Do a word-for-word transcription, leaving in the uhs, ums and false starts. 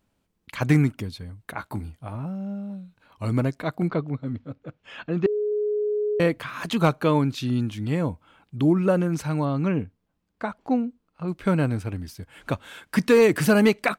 가득 느껴져요. 까꿍이. 아, 얼마나 까꿍까꿍하면. 아니, 근데 아주 가까운 지인 중에요. 놀라는 상황을 까꿍 하고 표현하는 사람이 있어요. 그러니까 그때 그 사람이 까,